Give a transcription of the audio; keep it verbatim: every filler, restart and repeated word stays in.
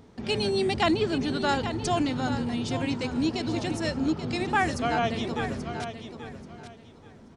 Keni një mekanizëm që do ta çoni vendin në një qeveri teknike, duke qenë se nuk kemi parë rezultate.